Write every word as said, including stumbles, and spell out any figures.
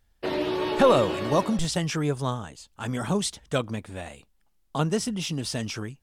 Hello, and welcome to Century of Lies. I'm your host, Doug McVeigh. On this edition of Century,